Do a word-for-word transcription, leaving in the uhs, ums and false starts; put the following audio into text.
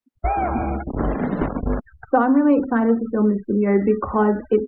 So I'm really excited to film this video because it's